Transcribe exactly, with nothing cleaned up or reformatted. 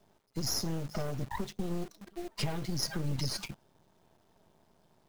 is served by the Pittman County School District.